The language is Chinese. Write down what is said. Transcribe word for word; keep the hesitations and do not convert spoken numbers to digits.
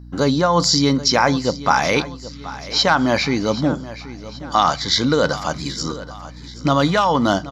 个腰之间夹一个白，下面是一个木啊，这是乐的繁体字。那么药呢